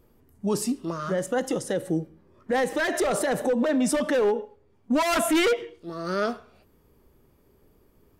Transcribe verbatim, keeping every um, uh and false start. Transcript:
Wo sí, respect yourself o. Respect yourself kó gbé mi sókè o. Wo sí. Ma.